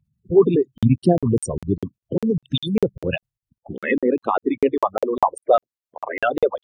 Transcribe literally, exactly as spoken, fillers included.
ബോർഡില് ഇരിക്കാനുള്ള സൗകര്യം ഒന്നും തീരെ പോരാ. കുറെ നേരം കാത്തിരിക്കേണ്ടി വന്നാലുള്ള അവസ്ഥ പറയാനേ വയ്യ.